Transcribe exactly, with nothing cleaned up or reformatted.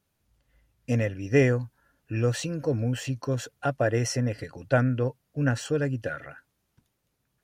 En el video, los cinco músicos aparecen ejecutando una sola guitarra.